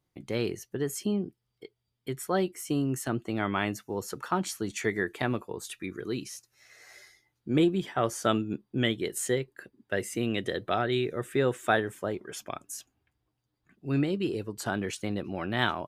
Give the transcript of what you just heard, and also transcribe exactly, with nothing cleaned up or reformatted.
days, but it seems it's like seeing something our minds will subconsciously trigger chemicals to be released. Maybe how some may get sick by seeing a dead body or feel fight or flight response. We may be able to understand it more now